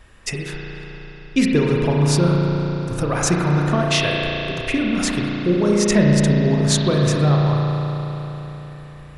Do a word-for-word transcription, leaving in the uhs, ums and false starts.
is built upon the circle, the thoracic on the kite shape, but the pure masculine always tends toward a squareness of outline.